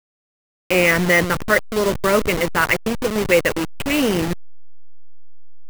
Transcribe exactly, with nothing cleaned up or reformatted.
and then the heart's a little broken, is that I think the only way that we change